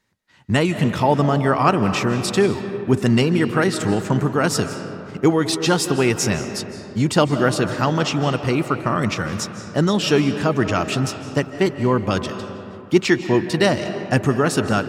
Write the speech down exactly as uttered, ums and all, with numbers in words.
Now you can call them on your auto insurance too, with the Name Your Price tool from Progressive. It works just the way it sounds. You tell Progressive how much you want to pay for car insurance, and they'll show you coverage options that fit your budget. Get your quote today at progressive dot